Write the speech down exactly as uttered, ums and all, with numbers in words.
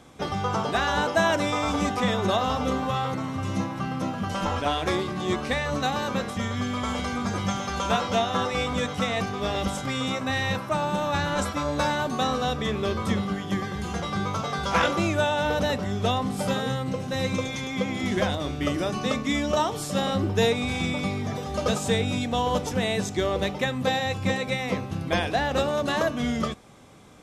Now, darling, you can love me one. Darling, you can love me two. Now, darling, you can't love sweet and for I still love my love belong to you. I'm beyond a good long Sunday. I'm beyond a good long Sunday. The same old train's gonna come back again. My little, my blue.